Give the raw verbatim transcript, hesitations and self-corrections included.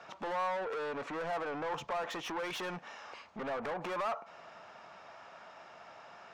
below, and if you're having a no spark situation, you know, don't give up.